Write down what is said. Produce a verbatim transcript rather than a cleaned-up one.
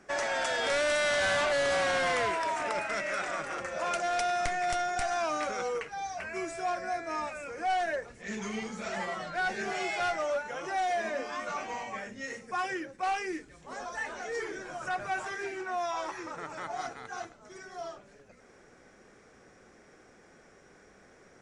Nous sommes les Marseillais et nous allons gagner. Nous allons gagner. Paris, Paris. Ça passe au